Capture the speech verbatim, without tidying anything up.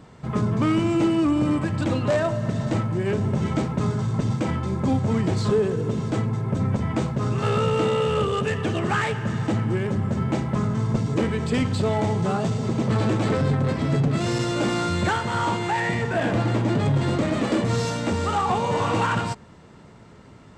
Move it to the left, yeah. Go for yourself. Move it to the right, yeah. If it takes all night. Come on, baby.